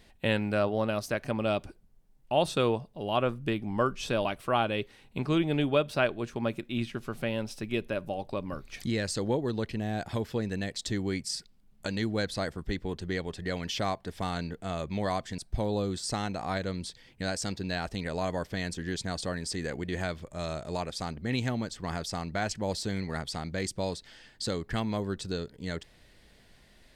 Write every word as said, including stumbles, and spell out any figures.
and uh, we'll announce that coming up. Also, a lot of big merch sale like Friday, including a new website, which will make it easier for fans to get that Vol Club merch. Yeah, so what we're looking at, hopefully in the next two weeks, a new website for people to be able to go and shop to find uh, more options, polos, signed items. You know, that's something that I think a lot of our fans are just now starting to see, that we do have uh, a lot of signed mini helmets. We're going to have signed basketball soon. We're going to have signed baseballs. So come over to the, you know,